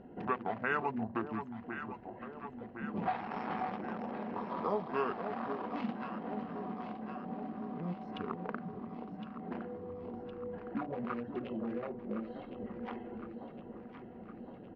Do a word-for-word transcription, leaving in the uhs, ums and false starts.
got them hammer them bitches. Oh, good. That's terrifying. You want to get away out of this.